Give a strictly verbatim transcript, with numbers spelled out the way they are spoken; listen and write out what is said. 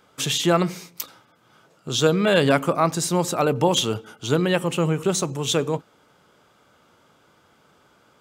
chrześcijan, że my jako antysemici, ale Boży, że my jako członkowie Królestwa Bożego